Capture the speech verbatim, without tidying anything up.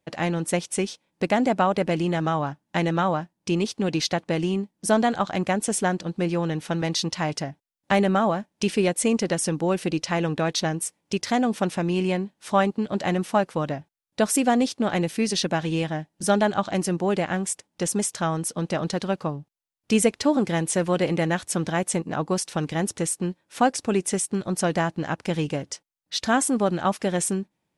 neunzehnhunderteinundsechzig begann der Bau der Berliner Mauer, eine Mauer, die nicht nur die Stadt Berlin, sondern auch ein ganzes Land und Millionen von Menschen teilte. Eine Mauer, die für Jahrzehnte das Symbol für die Teilung Deutschlands, die Trennung von Familien, Freunden und einem Volk wurde. Doch sie war nicht nur eine physische Barriere, sondern auch ein Symbol der Angst, des Misstrauens und der Unterdrückung. Die Sektorengrenze wurde in der Nacht zum dreizehnten August von Grenzpisten, Volkspolizisten und Soldaten abgeriegelt. Straßen wurden aufgerissen,